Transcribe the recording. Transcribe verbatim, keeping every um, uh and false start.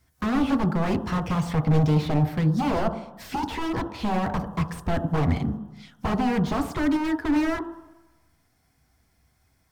I have a great podcast recommendation for you featuring a pair of expert women. Whether you're just starting your career